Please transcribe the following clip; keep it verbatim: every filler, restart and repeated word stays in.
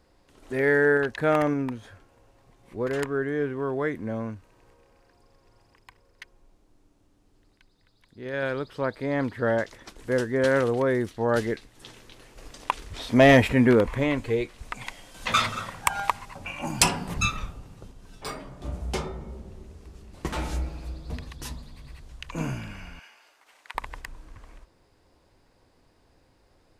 There comes whatever it is we're waiting on. Yeah, it looks like Amtrak. Better get out of the way before I get smashed into a pancake.